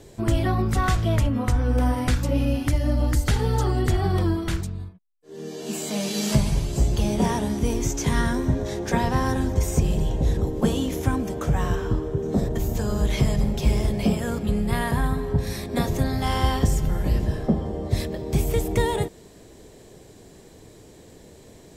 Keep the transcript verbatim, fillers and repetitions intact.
We don't talk anymore like we used to do. He said, let's get out of this town, drive out of the city, away from the crowd. I thought heaven can help me now, nothing lasts forever, but this is good.